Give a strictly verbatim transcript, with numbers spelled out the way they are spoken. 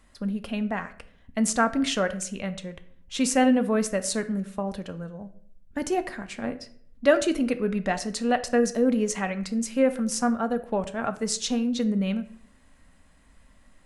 when he came back, and stopping short as he entered, she said in a voice that certainly faltered a little, "My dear Cartwright, don't you think it would be better to let those odious Harringtons hear from some other quarter of this change in the name of—"